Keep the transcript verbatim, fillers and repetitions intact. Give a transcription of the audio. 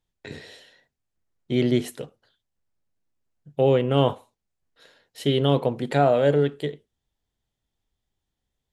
Y listo. Uy, no. Sí, no, complicado. A ver qué.